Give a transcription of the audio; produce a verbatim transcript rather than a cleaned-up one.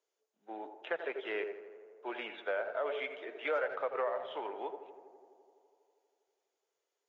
بو کەسێکی پۆلیس بە ئەوژی دیارە کابرا عنسۆر بوو